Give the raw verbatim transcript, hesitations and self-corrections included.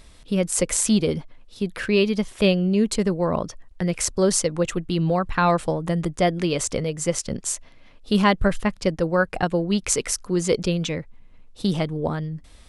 He had succeeded. He had created a thing new to the world, an explosive which would be more powerful than the deadliest in existence. He had perfected the work of a week's exquisite danger. He had won.